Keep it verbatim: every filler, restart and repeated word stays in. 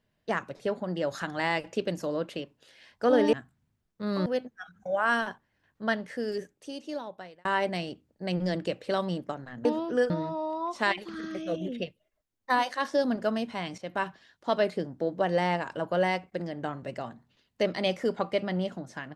อยากไปเที่ยวคนเดียวครั้งแรกที่เป็นโซโล่ทริปก็เลยเลือกอืมเวียดนามเพราะว่ามันคือที่ที่เราไปได้ในในเงินเก็บที่เรามีตอนนั้น อ๋อ เรื่อง ใช่ เข้าใจ ที่เป็นโซโล่ทริปใช่ค่าเครื่องมันก็ไม่แพงใช่ปะพอไปถึงปุ๊บวันแรกอะเราก็แลกเป็นเงินดอลไปก่อน เต็มอันนี้คือ pocket money ของฉัน